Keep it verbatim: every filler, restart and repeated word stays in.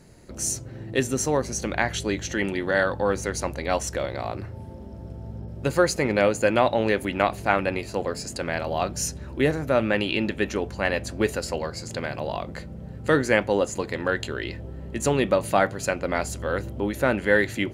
Is the solar system actually extremely rare, or is there something else going on? The first thing to know is that not only have we not found any solar system analogs, we haven't found many individual planets with a solar system analog. For example, let's look at Mercury. It's only about five percent the mass of Earth, but we found very few